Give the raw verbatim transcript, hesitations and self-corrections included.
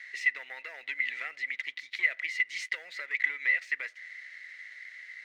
précédent mandat en deux mille vingt, Dimitri Kiké a pris ses distances avec le maire Sébastien...